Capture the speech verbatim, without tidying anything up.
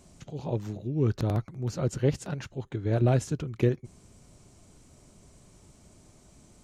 Anspruch auf Ruhetag muss als Rechtsanspruch gewährleistet und geltend